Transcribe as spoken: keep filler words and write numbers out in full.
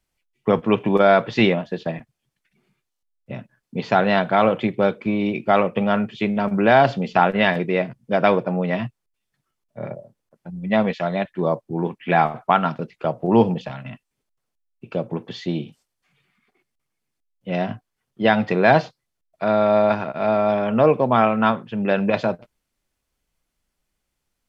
dua puluh dua besi ya maksud saya. Ya, misalnya kalau dibagi kalau dengan besi enam belas misalnya gitu ya, nggak tahu ketemunya. Eh, ketemunya misalnya dua puluh delapan atau tiga puluh misalnya. tiga puluh besi. Ya, yang jelas eh, eh, nol koma enam satu sembilan atau